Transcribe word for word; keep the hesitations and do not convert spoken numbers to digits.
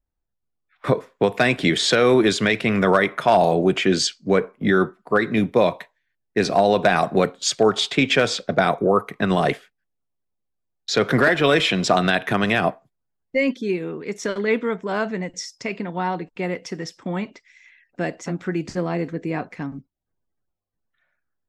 Oh, well, thank you. So is making the right call, which is what your great new book is all about, what sports teach us about work and life. So congratulations on that coming out. Thank you. It's a labor of love, and it's taken a while to get it to this point, but I'm pretty delighted with the outcome.